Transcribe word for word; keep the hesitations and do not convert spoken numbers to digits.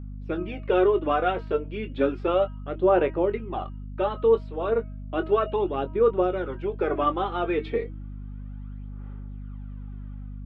સંગીતકારો દ્વારા સંગીત જલસા અથવા રેકોર્ડિંગમાં કાં તો સ્વર અથવા તો વાદ્યો દ્વારા રજૂ કરવામાં આવે છે।